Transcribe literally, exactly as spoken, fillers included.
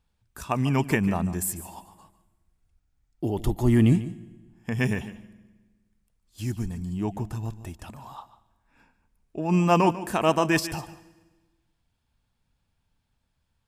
髪の毛なんですよ。男湯に？ええ。湯船に横たわっていたのは女の体でした。